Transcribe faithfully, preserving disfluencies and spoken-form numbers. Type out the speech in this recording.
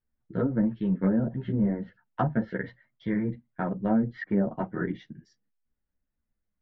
Low-ranking Royal Engineers officers carried out large-scale operations.